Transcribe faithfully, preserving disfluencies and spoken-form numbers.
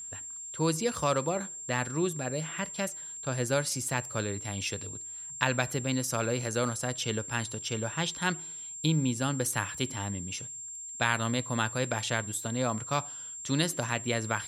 توزیع خاروبار در روز برای هر کس تا هزار و سیصد کالری تعیین شده بود. البته بین سالهای هزار و نهصد و چهل و پنج تا چهل و هشت هم این میزان به سختی تأمین میشد. برنامه کمک‌های بشردوستانه آمریکا تونست تا حدی از وقت